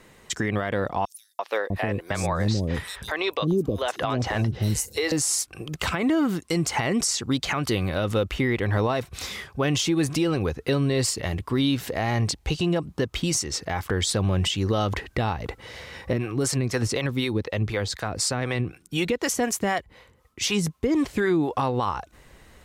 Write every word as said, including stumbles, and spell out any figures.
screenwriter, author, and memoirist. Her new book, Left on tenth, is kind of intense recounting of a period in her life when she was dealing with illness and grief and picking up the pieces after someone she loved died. And listening to this interview with N P R's Scott Simon, you get the sense that she's been through a lot.